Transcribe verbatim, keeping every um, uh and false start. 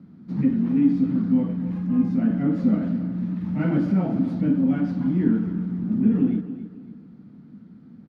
release of her book, Inside Outside. I myself have spent the last year literally